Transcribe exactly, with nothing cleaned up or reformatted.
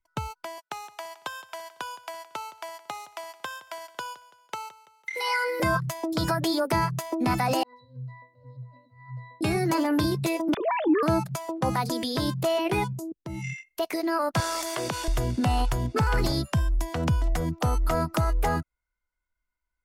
ネオンの木こびよが流れ夢の見るおが響いてるテクノーバーメモリーおここと